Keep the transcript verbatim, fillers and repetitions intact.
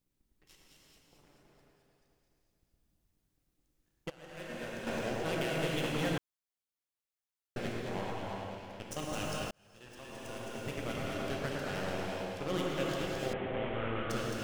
Sometimes I think about it different to really